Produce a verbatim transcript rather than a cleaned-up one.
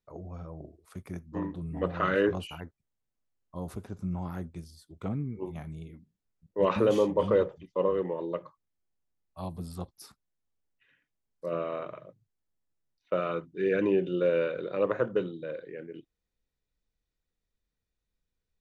و- وفكرة مم. برضو ان ما هو خلاص اتحققتش. عجز، او فكرة ان هو عجز وكمان مم. يعني وأحلاما بتناقش جانب. بقيت في الفراغ معلقة. اه بالظبط. ف... ف يعني ال... أنا بحب ال... يعني